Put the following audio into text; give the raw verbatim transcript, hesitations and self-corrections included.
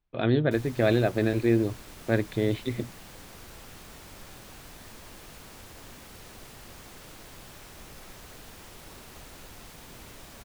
A mí me parece que vale la pena el riesgo, porque